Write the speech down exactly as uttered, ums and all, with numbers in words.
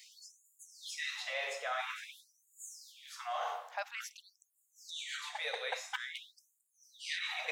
See the chance going into tonight? Hopefully it's... It should be at least three.